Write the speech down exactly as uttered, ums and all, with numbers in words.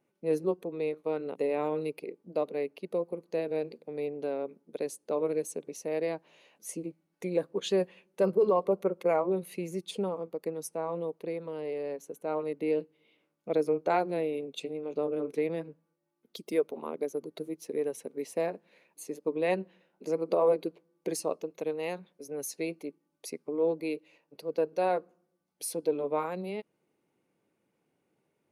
je zelo pomemben dejavnik, dobra ekipa okrog tebe, to pomeni, da brez dobrega serviserja si ti lahko še tam lopar pripravljen fizično, ampak enostavno oprema je sestavni del rezultata in če nimaš dobre opreme, ki ti jo pomaga zagotoviti seveda serviser, si izgubljen. Zagotovo je tudi prisoten trener z nasveti, psihologi, tako da da sodelovanje